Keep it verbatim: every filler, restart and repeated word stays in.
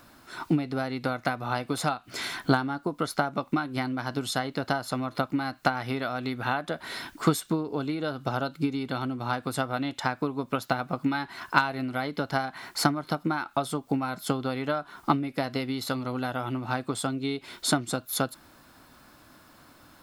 उम्मेदवारी दर्ता भएको छ। लामाको प्रस्तावकमा ज्ञानबहादुर साई तथा समर्थकमा ताहिर अली भाट, खुशबु ओली र भरत गिरी रहनु भएको छ भने ठाकुरको प्रस्तावकमा आरएन राई तथा समर्थकमा अशोक कुमार चौधरी र अम्बिका देवी संग्रौला रहनु भएको सङ्घीय संसद सचिव